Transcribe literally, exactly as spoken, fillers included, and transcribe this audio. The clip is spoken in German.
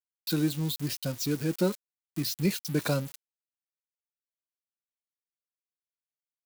Sozialismus distanziert hätte, ist nicht bekannt.